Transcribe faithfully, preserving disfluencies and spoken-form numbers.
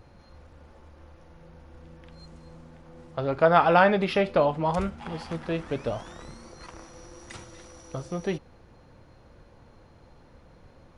Also kann er alleine die Schächte aufmachen. Das ist natürlich bitter. Das ist natürlich...